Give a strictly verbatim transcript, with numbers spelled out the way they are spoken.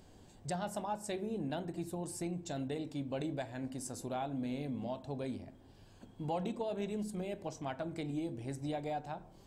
जहां समाजसेवी नंदकिशोर सिंह चंदेल की बड़ी बहन की ससुराल में मौत हो गई है। बॉडी को अभी रिम्स में पोस्टमार्टम के लिए भेज दिया गया था।